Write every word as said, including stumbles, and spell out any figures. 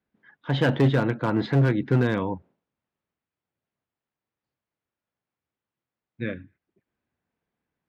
하셔야 되지 않을까 하는 생각이 드네요. 네.